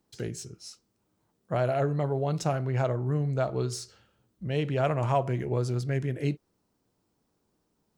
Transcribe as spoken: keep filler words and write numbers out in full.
spaces, right? I remember one time we had a room that was maybe, I don't know how big it was. It was maybe an eight